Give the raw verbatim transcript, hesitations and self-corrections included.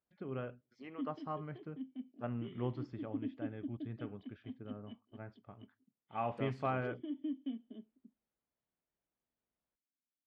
oder sie nur das haben möchte, dann lohnt es sich auch nicht, eine gute Hintergrundgeschichte da noch reinzupacken. Aber auf Da jeden hast du recht. Fall